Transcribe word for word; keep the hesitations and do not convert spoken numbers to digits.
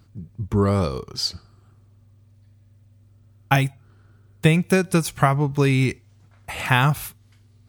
bros. I think that that's probably half